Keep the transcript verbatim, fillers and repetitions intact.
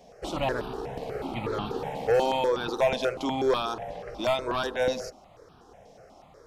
Oh, there's a collision to uh, young riders.